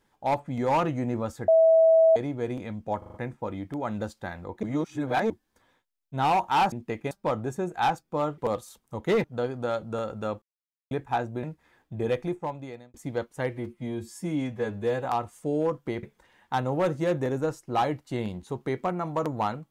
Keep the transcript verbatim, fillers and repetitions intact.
of your university. Very, very important for you to understand. Okay, usual value. Now, as taken per, this is as per purse. Okay, the the the the clip has been directly from the N M C website. If you see that there are four papers, and over here there is a slight change. So paper number one,